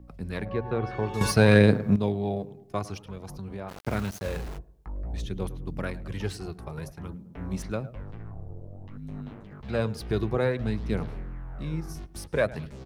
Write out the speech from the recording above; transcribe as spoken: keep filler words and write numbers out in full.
енергията, разхождам се много, това също ме възстановява, храня се, мисля, че доста добре, грижа се за това, наистина мисля, гледам да спя добре и медитирам и с, с приятели.